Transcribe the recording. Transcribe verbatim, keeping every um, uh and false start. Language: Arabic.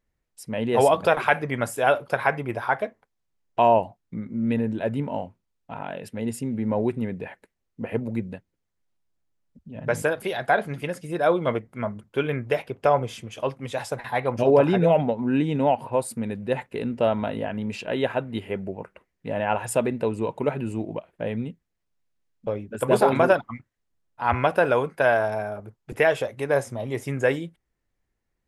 اسماعيل هو ياسين. اكتر حد بيمثل، اكتر حد بيضحكك؟ اه م- من القديم اه. آه، اسماعيل ياسين بيموتني من الضحك، بحبه جدا يعني. بس أنا في، انت عارف ان في ناس كتير قوي ما, بت... ما بتقول ان الضحك بتاعه مش مش ألط... مش احسن حاجه ومش هو الطف ليه حاجه. نوع م- ليه نوع خاص من الضحك، انت ما يعني مش اي حد يحبه برضه، يعني على حسب انت وذوقك، كل واحد وذوقه بقى، فاهمني؟ طيب بس طب ده بص، هو ذوق. عامه عامه لو انت بتعشق كده اسماعيل ياسين زيي،